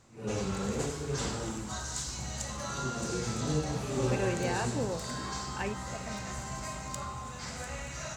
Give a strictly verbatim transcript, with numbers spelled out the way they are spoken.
Pero ya, pues, ahí